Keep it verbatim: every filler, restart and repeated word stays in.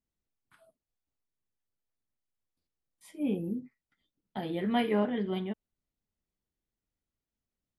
Sí, ahí el mayor, el dueño.